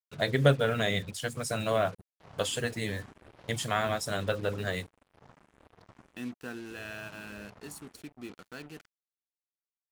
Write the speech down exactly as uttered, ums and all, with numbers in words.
اجيب بدله لونها ايه؟ انت شايف مثلا ان هو بشرتي يمشي معاها مثلا بدله لونها ايه؟ انت الاسود فيك بيبقى فاجر،